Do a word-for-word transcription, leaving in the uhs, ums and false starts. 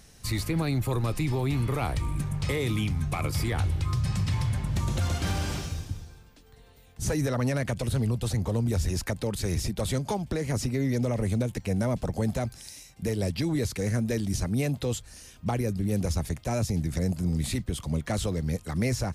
Sistema Informativo INRAI, El Imparcial. seis de la mañana, catorce minutos en Colombia, seis catorce. Situación compleja sigue viviendo la región del Tequendama por cuenta de las lluvias que dejan deslizamientos, varias viviendas afectadas en diferentes municipios, como el caso de La Mesa,